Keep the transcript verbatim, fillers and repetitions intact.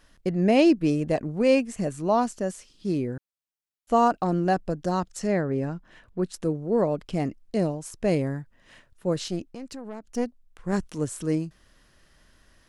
It may be that Wiggs has lost us here, thought on Lepidoptera, which the world can ill spare, for she interrupted breathlessly,